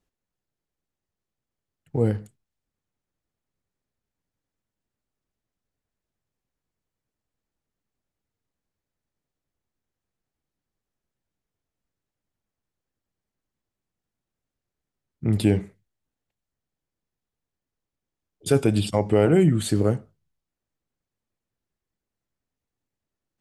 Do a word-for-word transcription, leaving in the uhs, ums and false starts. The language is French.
Ouais. Ok. Ça, t'as dit ça un peu à l'œil ou c'est vrai?